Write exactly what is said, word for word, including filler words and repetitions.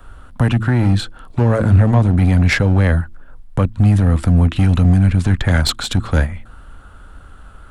By degrees, Laura and her mother began to show wear, but neither of them would yield a minute of their tasks to Clay.